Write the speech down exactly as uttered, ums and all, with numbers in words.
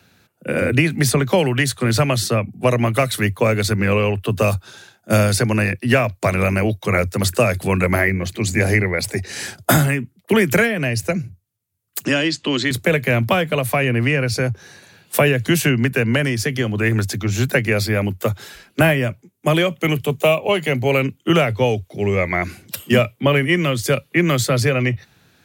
missä oli kouludisko, niin samassa varmaan kaksi viikkoa aikaisemmin oli ollut tota, semmoinen japanilainen ukko näyttämässä taekwondo. Mä innostuin sitä ihan hirveästi. Tulin treeneistä ja istuin siis pelkään paikalla faijani vieressä ja faija kysyy, miten meni. Sekin on muuten ihmiset, se kysyy sitäkin asiaa, mutta näin. Ja mä olin oppinut tota oikean puolen yläkoukkuun lyömään. Ja mä olin innoissaan, innoissaan siellä, niin